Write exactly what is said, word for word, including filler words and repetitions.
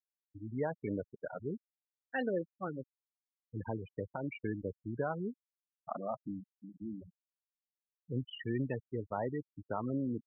Lydia, schön, dass du da bist. Hallo, ich freue mich. Und hallo Stefan, schön, dass du da bist. Hallo, und schön, dass wir beide zusammen mit